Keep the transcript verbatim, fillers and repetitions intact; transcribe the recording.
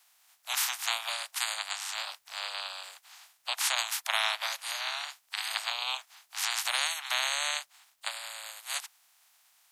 posudzovať z e, obsahu správania jeho, že zrejme e,